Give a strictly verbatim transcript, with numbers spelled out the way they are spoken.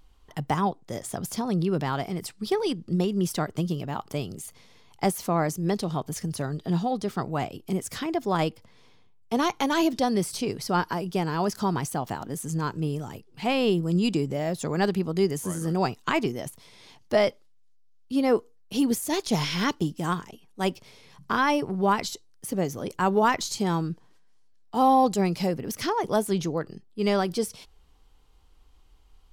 about this. I was telling you about it, and it's really made me start thinking about things as far as mental health is concerned in a whole different way. And it's kind of like, and I and I have done this too. So I, I, again, I always call myself out. This is not me like, hey, when you do this or when other people do this, this right, is annoying. I do this. But, you know, he was such a happy guy. Like I watched, supposedly, I watched him all during COVID. It was kind of like Leslie Jordan, you know, like just